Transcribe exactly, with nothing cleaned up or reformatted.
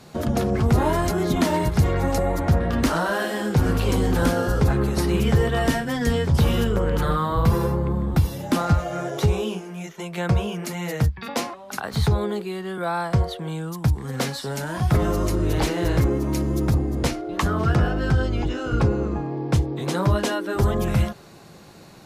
Why would you have to go? I'm looking up, I can see that I haven't lived you, no. My routine, you think I mean it? I just wanna get a rise from you, and that's what I do, yeah. You know I love it when you do. You know I love it when you hit